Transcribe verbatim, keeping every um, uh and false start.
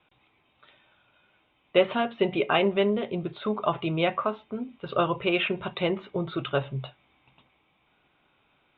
Deshalb sind die Einwände in Bezug auf die Mehrkosten des europäischen Patents unzutreffend.